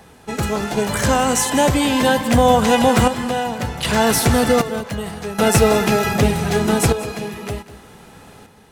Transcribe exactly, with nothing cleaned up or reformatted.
خصم نبیند ماه محمد، کس ندارد مهر مظاهر، مهر مظاهر